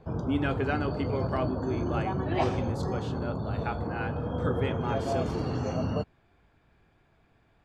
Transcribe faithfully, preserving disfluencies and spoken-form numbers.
You know, because I know people are probably like looking this question up, like how can I prevent myself from